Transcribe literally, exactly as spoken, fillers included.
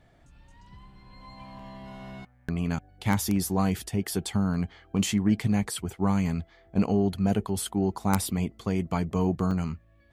Nina. Cassie's life takes a turn when she reconnects with Ryan, an old medical school classmate played by Bo Burnham.